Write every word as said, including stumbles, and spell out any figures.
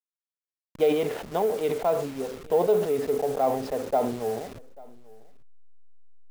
E aí ele, não, ele fazia, toda vez que ele comprava um certificado novo,